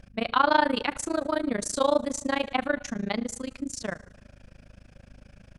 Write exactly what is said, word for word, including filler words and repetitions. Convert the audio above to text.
May Allah, the Excellent One, your soul this night ever tremendously conserve.